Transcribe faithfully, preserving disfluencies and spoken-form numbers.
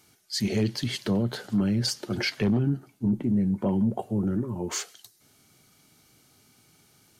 Sie hält sich dort meist an Stämmen und in den Baumkronen auf.